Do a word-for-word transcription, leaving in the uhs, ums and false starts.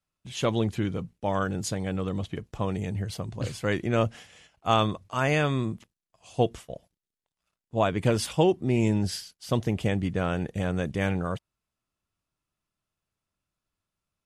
shoveling through the barn and saying, I know there must be a pony in here someplace, right? You know, um, I am hopeful. Why? Because hope means something can be done, and that Dan and our